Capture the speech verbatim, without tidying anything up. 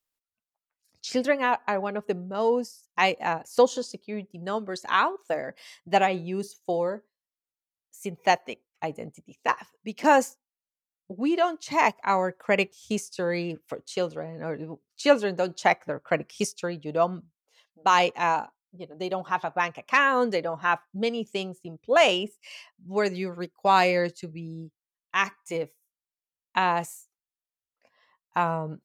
Children are, are one of the most I, uh, social security numbers out there that I use for synthetic identity theft, because we don't check our credit history for children, or children don't check their credit history. You don't buy a, you know, they don't have a bank account, they don't have many things in place where you require to be active as um,